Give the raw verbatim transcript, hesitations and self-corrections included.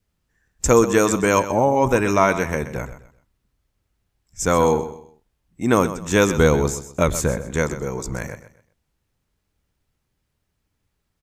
told Jezebel all that Elijah had done. So, you know, Jezebel was upset. Jezebel was mad.